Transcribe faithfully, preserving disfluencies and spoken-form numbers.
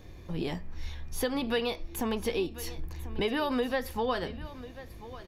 Oh yeah. Somebody bring it something to eat. Maybe we'll move us forward.